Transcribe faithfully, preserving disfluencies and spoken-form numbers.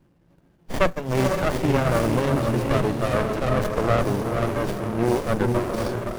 Secondly, Cassiano names his bodyguard Thomas Galati, and has been new under